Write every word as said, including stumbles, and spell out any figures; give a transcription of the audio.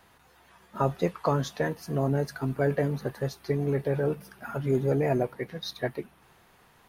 Object constants known as compile time, such as string literals, are usually allocated static.